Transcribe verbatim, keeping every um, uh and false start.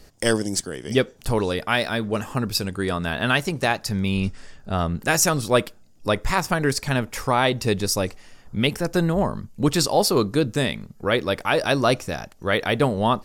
everything's gravy. Yep, totally. I, I one hundred percent agree on that. And I think that, to me, um, that sounds like like Pathfinder's kind of tried to just like make that the norm, which is also a good thing, right? Like I, I like that, right? I don't want